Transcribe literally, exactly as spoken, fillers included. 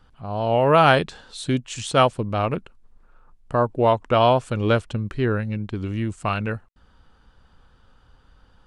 All right, suit yourself about it. Park walked off and left him peering into the viewfinder.